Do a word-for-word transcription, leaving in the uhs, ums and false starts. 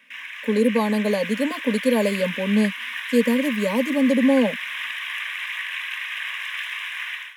குளிர்பானங்கள் அதிகமா குடிக்கிறாளே என் பொண்ணு, ஏதாவது வியாதி வந்துடுமோ?